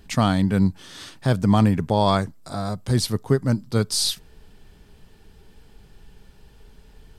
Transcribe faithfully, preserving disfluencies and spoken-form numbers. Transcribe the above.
trained and have the money to buy a piece of equipment that's